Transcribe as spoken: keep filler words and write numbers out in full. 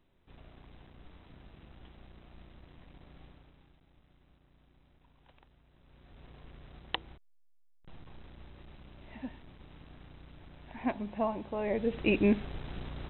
Bill and Chloe are just eating.